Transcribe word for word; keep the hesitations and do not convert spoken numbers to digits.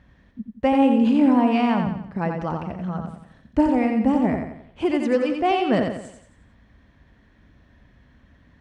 "Bang, here I am!" cried Blockhead Hans. "Better and better! It is really famous!"